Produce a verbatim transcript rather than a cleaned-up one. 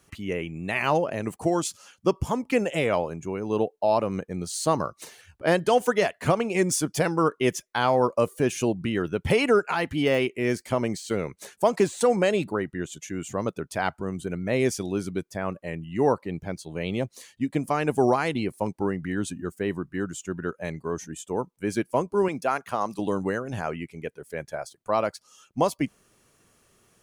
P A now. And of course, the pumpkin ale. Enjoy a little autumn in the summer. And don't forget, coming in September, it's our official beer. The Pay Dirt I P A is coming soon. Funk has so many great beers to choose from at their tap rooms in Emmaus, Elizabethtown, and York in Pennsylvania. You can find a variety of Funk Brewing beers at your favorite beer distributor and grocery store. Visit funk brewing dot com to learn where and how you can get their fantastic products. Must be